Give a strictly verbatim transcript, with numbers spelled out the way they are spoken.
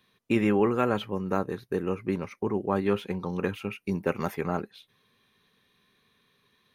Y divulga las bondades de los vinos uruguayos en congresos internacionales.